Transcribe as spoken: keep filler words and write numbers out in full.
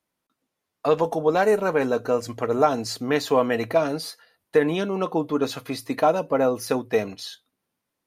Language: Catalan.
El vocabulari revela que els parlants mesoamericans tenien una cultura sofisticada per al seu temps.